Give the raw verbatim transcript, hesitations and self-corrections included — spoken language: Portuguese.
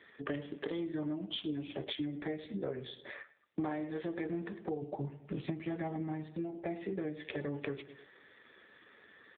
O P S três eu não tinha, só tinha o P S dois. Mas eu joguei muito pouco. Eu sempre jogava mais no P S dois, que era o que eu